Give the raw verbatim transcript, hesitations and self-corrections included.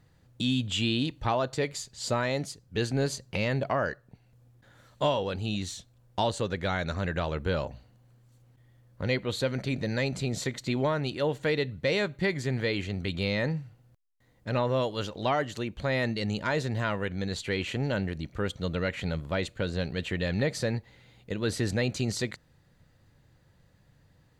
for example, politics, science, business, and art. Oh, and he's also the guy on the one hundred dollar bill. On April seventeenth in nineteen sixty-one, the ill-fated Bay of Pigs invasion began, and although it was largely planned in the Eisenhower administration under the personal direction of Vice President Richard M. Nixon, it was his nineteen sixty